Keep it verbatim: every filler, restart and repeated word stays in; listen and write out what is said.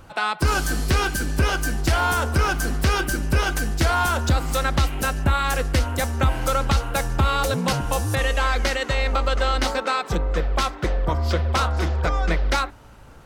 Час вона пас на тари, тетя правко робата палим, бо попередай, передаєм, бабадо, ну хадап, що ти папик, може папик, так не кап.